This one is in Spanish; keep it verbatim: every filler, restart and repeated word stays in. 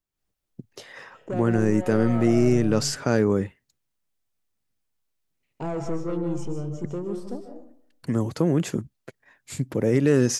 Bueno, y también vi Los Highway. Ah, esa es buenísima. ¿Sí te gusta? Me gustó mucho. Por ahí les